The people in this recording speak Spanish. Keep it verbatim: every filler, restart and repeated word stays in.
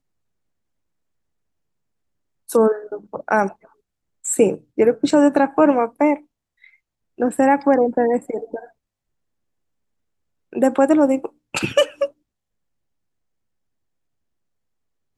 Sordo. Ah, sí, yo lo escucho de otra forma, pero no será coherente decirlo. Después te lo digo.